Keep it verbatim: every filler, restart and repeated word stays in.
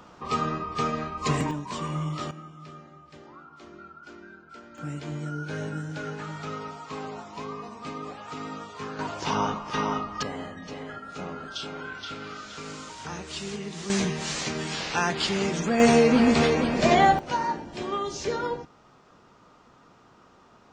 Daniel King, twenty eleven. Pop, pop, Dan, Danthology. I can't wait, I can't wait.